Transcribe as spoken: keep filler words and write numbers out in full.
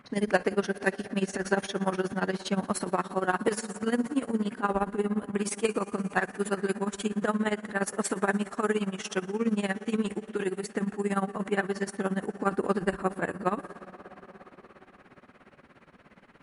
dlatego że w takich miejscach zawsze może znaleźć się osoba chora. Bezwzględnie unikałabym bliskiego kontaktu z odległości do metra z osobami chorymi, szczególnie tymi, u których występują objawy ze strony układu oddechowego.